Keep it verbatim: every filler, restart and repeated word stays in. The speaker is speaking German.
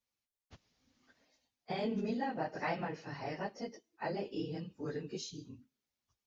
Ann Miller war dreimal verheiratet, alle Ehen wurden geschieden.